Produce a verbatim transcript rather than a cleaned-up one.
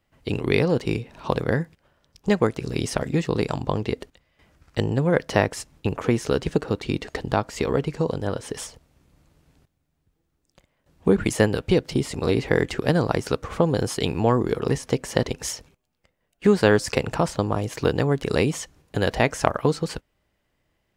In reality, however, network delays are usually unbounded, and network attacks increase the difficulty to conduct theoretical analysis. We present a P F T simulator to analyze the performance in more realistic settings. Users can customize the network delays, and attacks are also supported.